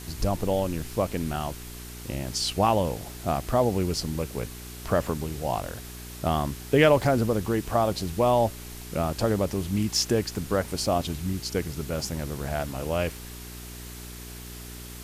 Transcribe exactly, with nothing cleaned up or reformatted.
Just dump it all in your fucking mouth and swallow, uh, probably with some liquid, preferably water. Um, they got all kinds of other great products as well. Uh, talking about those meat sticks, the Breakfast Sausage meat stick is the best thing I've ever had in my life.